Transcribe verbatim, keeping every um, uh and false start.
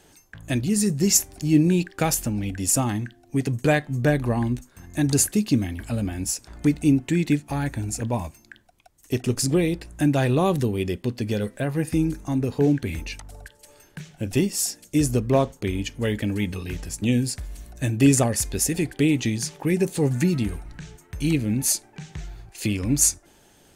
and uses this unique custom-made design with a black background and the sticky menu elements with intuitive icons above. It looks great, and I love the way they put together everything on the homepage. This is the blog page where you can read the latest news, and these are specific pages created for video, events, films,